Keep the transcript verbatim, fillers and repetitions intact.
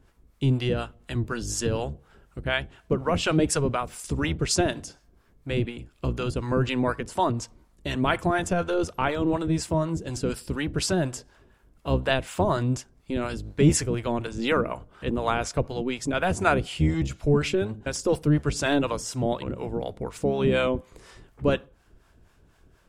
India, and Brazil, okay? But Russia makes up about three percent maybe of those emerging markets funds. And my clients have those. I own one of these funds. And so three percent of that fund, you know, has basically gone to zero in the last couple of weeks. Now, that's not a huge portion. That's still three percent of a small overall portfolio. But